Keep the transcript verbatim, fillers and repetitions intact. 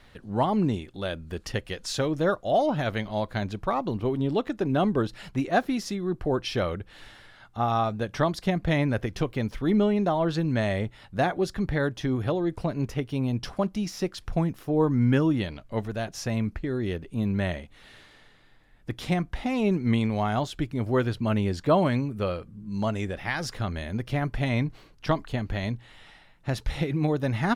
Romney led the ticket. So they're all having all kinds of problems. But when you look at the numbers, the F E C report showed uh, that Trump's campaign, that they took in three million dollars in May, that was compared to Hillary Clinton taking in twenty-six point four million dollars over that same period in May. The campaign, meanwhile, speaking of where this money is going, the money that has come in, the campaign, Trump campaign, has paid more than half